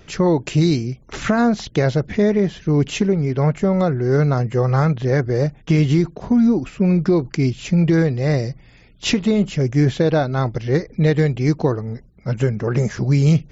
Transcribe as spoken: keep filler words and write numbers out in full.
초기 프랑스 게서 페리스로 치른 이동중과 르난 조난 제베 계지 쿠유 순급기 칭되네 치딘 저규세라 남브레 내던 디고는 어전 돌린 휴이